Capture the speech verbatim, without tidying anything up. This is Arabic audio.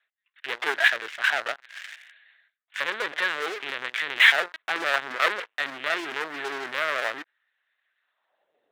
يقول أحد الصحابة: فلما انتهوا إلى مكان الحوض أمرهم عمرو أن لا ينوروا نارا